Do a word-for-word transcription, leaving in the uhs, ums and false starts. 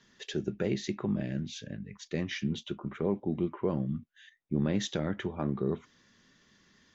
to the basic commands and extensions to control Google Chrome, you may start to hunger